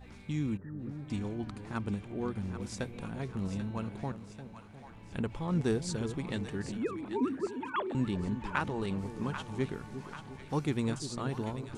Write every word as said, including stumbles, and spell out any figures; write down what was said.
Huge. The old cabinet organ was set diagonally in one corner, and upon this, as we entered, ending and paddling with much vigor, while giving us sidelong